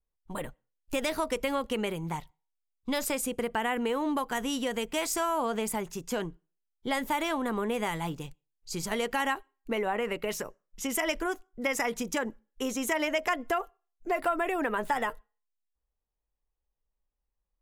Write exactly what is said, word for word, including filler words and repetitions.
Bueno, te dejo que tengo que merendar. No sé si prepararme un bocadillo de queso o de salchichón. Lanzaré una moneda al aire. Si sale cara, me lo haré de queso. Si sale cruz, de salchichón. Y si sale de canto, me comeré una manzana.